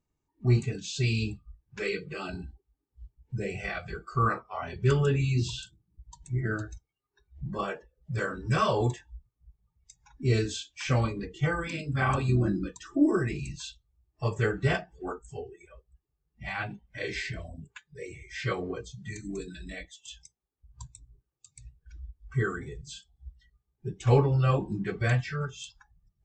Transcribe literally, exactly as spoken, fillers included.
we can see they have done, they have their current liabilities here, but their note is showing the carrying value and maturities of their debt portfolio. And as shown, they show what's due in the next periods. The total note and debentures